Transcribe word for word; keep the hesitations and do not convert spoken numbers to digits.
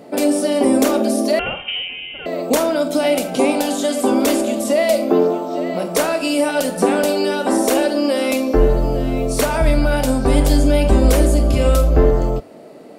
Wanna play the game, that's just a risk you take. My doggy held it down, he never said a name. Sorry, my new bitches make you insecure.